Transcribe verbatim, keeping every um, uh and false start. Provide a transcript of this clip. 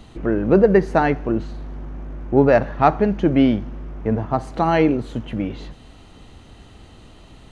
with the disciples who were happened to be in the hostile situation.